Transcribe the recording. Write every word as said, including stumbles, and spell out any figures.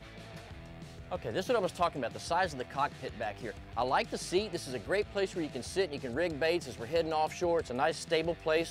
Okay, this is what I was talking about, the size of the cockpit back here. I like the seat. This is a great place where you can sit and you can rig baits as we're heading offshore. It's a nice stable place.